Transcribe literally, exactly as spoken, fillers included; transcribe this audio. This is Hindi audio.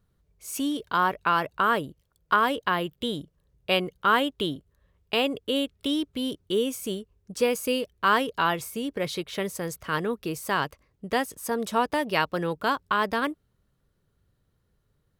C R are I, I I T, N I T, N A T P A सी जैसे आई आर सी प्रशिक्षण संस्थानों के साथ दस समझौता ज्ञापनों का आदान